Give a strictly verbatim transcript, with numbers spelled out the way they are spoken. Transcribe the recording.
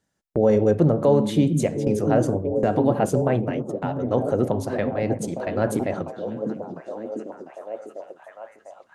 我也我也不能够去讲清楚它是什么名字啊。不过它是卖奶茶的，然后可是同时还有卖一个鸡排，那鸡排很好。